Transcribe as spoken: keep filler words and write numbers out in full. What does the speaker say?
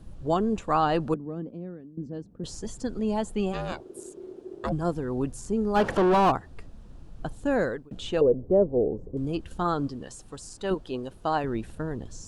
One tribe would run errands as persistently as the ants. Another would sing like the lark. A third would show a devil's innate fondness for stoking a fiery furnace.